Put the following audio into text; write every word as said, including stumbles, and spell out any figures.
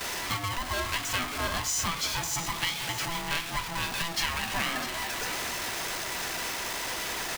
Such a